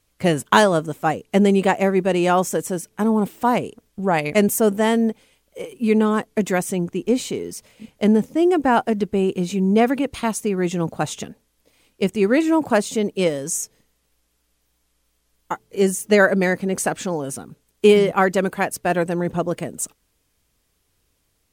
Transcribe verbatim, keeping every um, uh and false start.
because I love the fight. And then you got everybody else that says, I don't want to fight. Right. And so then you're not addressing the issues. And the thing about a debate is you never get past the original question. If the original question is, is there American exceptionalism? Is, are Democrats better than Republicans?